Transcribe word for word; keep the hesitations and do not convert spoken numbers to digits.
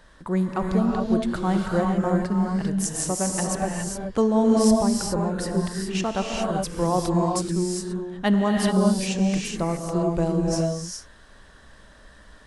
Green upland which climbed Red Mountain at its southern aspect, the long spike of the monk's hood shot up from its broad roots too, and once more shook its dark blue bells.